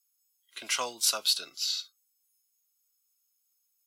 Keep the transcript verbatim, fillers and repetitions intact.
controlled substance.